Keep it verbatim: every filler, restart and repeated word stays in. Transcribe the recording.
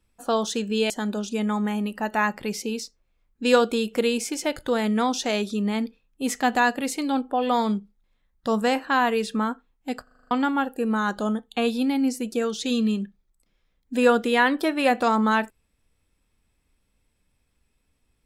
καθώς ιδιαίσαντος γενομένη κατάκρισης, διότι η κρίση εκ του ενός έγινεν εις κατάκριση των πολλών. Το δε χάρισμα εκ των αμαρτημάτων έγινεν εις δικαιοσύνην, διότι αν και δια το αμάρτημα